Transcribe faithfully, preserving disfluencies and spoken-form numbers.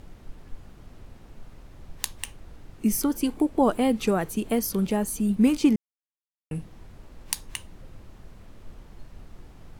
Ìsọtí púpọ̀ ẹ̀jọ àti ẹ̀sán já sí méjìlélọ́gọ́rin.